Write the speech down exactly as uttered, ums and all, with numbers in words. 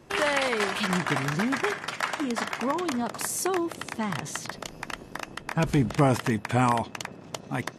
Can you believe it? He is growing up so fast. Happy birthday, pal. I